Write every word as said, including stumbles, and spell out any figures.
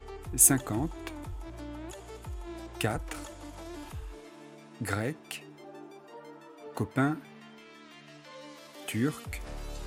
cinquante, quatre, grec, copain, turc,